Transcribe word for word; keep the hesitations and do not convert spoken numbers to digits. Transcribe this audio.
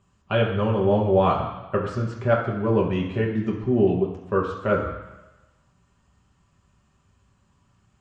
I have known a long while, ever since Captain Willoughby came to the pool with the first feather.